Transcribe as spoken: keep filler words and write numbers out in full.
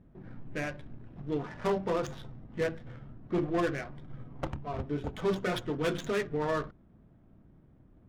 that will help us get good word out. Uh, there's a Toastmaster website where our